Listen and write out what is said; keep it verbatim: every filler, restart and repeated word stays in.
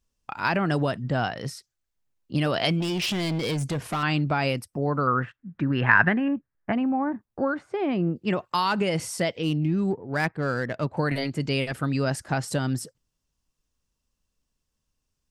I don't know what does. You know, a nation is defined by its border. Do we have any anymore? We're seeing, you know, August set a new record according to data from U S Customs.